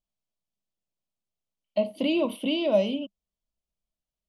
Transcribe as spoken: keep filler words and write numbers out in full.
É frio, frio aí?